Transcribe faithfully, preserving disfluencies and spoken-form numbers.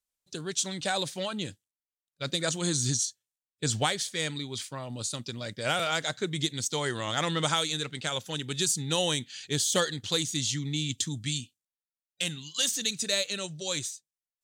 to Richland, California. I think that's where his his his wife's family was from or something like that. I, I, I could be getting the story wrong. I don't remember how he ended up in California, but just knowing is certain places you need to be. And listening to that inner voice